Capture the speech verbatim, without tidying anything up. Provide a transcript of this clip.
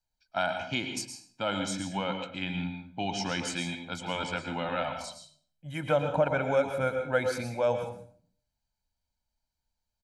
uh, hit those who work in horse racing as well as everywhere else. You've done quite a bit of work for Racing Wealth